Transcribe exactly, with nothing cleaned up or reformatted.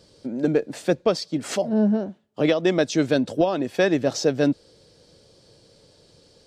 ne faites pas ce qu'ils font. Mm-hmm. Regardez Matthieu vingt-trois, en effet, les versets vingt.